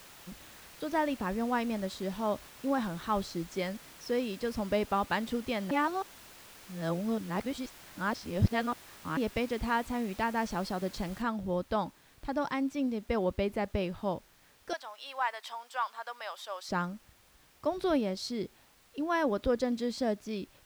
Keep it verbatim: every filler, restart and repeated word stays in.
坐在立法院外面的时候，因为很耗时间，所以就从背包搬出电脑，也背着它参与大大小小的陈抗活动，它都安静地被我背在背后。各种意外的冲撞，它都没有受伤。工作也是，因为我做政治设计，